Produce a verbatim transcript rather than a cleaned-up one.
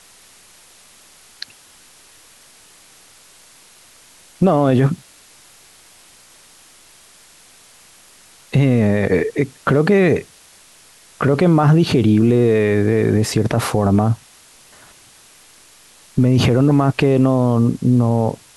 No, ellos eh, eh, creo que creo que más digerible de, de- de cierta forma. Me dijeron nomás que no, no.